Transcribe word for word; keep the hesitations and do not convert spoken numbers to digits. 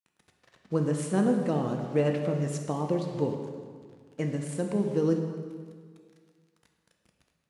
When the Son of God read from his Father's book in the simple village